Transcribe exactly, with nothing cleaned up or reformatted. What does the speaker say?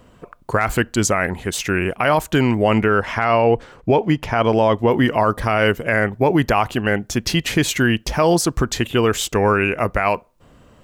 graphic design history, I often wonder how what we catalog, what we archive, and what we document to teach history tells a particular story about